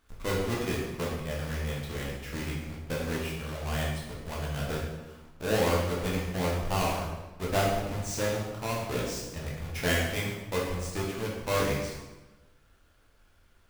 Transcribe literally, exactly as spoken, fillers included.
prohibited from entering into a treaty, federation, or alliance with one another, or with any foreign power, without the consent of Congress and the contracting or constituent parties.